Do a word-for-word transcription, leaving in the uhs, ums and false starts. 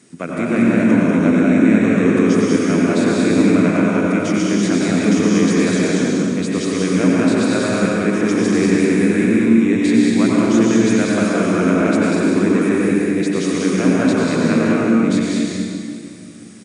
Partida en la comunidad en línea donde otros cibernautas se unieron para compartir sus pensamientos sobre este asunto. Estos cibernautas estaban perplejos desde L C D y X cuántos deben estar pasando a las desde L C D. Estos cibernautas comentaron análisis.